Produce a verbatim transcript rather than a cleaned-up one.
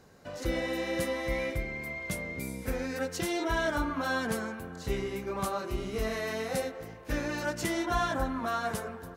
그렇지만 엄마는 지금 어디에? 그렇지만 엄마는